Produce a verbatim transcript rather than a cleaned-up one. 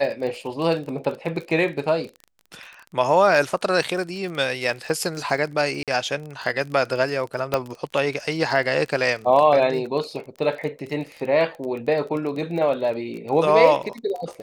آه، مش وصلها، انت ما انت بتحب الكريب طيب. ما هو الفترة الأخيرة دي ما- يعني تحس إن الحاجات بقى إيه، عشان حاجات بقت غالية والكلام ده بيحطوا أي أي حاجة أي كلام، أنت اه فاهمني؟ يعني بص، يحط لك حتتين فراخ والباقي كله جبنه، ولا بي... هو بيبقى ايه اه، الكريب ده اصلا؟